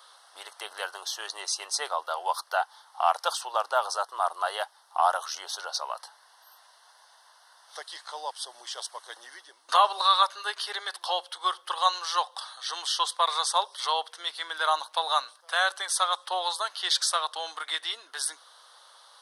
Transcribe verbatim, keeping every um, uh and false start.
Биліктегілердің сөзіне сенсек, алдағы уақытта артық суларды ағызатын арнайы арық жүйесі жасалады. Таких коллапсов мы сейчас пока не видим. Дабыл қағатындай керемет қауіпті көріп тұрғанымыз жоқ. Жұмыс жоспары жасалып, жауапты мекемелер анықталған. Таңертең сағат тоғыздан кешкі сағат он бірге дейін біздің